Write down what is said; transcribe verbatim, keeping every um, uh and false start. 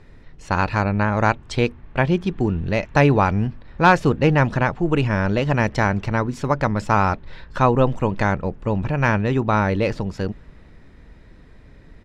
สาธารณรัฐเช็กประเทศญี่ปุ่นและไต้หวันล่าสุดได้นำคณะผู้บริหารและคณาจารย์คณะวิศวกรรมศาสตร์เข้าร่วมโครงการอบรมพัฒนานโยบายและส่งเสริม